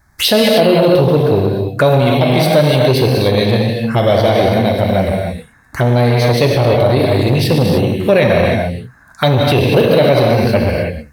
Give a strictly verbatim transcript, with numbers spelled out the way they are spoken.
फिसाय आरो गथ'फोरखौ गावनि पाकिस्तानी गोसो थोलायनायजों हाबा जाहैनो नागारनानै थांनाय सासे भारतारि आइजोनि सोमोन्दै फरायनानै आं जोबोद रागा जोंनो ओंखारदों।